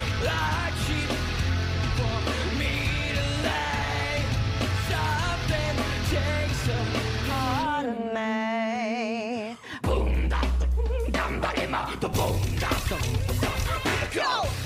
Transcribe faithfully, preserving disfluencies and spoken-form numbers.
Boom, da, boom, da, boom, da, go.